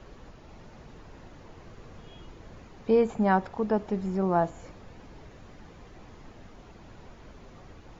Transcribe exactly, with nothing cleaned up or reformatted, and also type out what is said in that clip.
песня откуда ты взялась